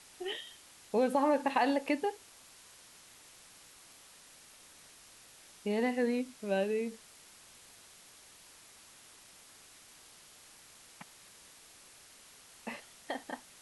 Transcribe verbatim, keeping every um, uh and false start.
هو صاحبك راح قال لك كده؟ يا لهوي، بعدين؟